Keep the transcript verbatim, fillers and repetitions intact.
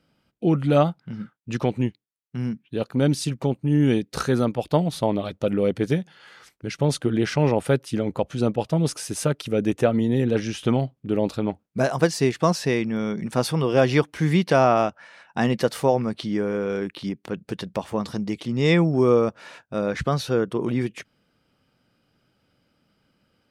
au-delà mmh. du contenu. Mmh. C'est-à-dire que même si le contenu est très important, ça on n'arrête pas de le répéter, mais je pense que l'échange, en fait, il est encore plus important parce que c'est ça qui va déterminer l'ajustement de l'entraînement. Bah, en fait, c'est, je pense que c'est une, une façon de réagir plus vite à, à un état de forme qui, euh, qui est peut- peut-être parfois en train de décliner. Ou, euh, euh, je pense, Olivier, tu